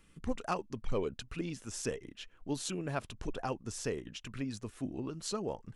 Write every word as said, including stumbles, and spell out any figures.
Put out the poet to please the sage will soon have to put out the sage to please the fool, and so on.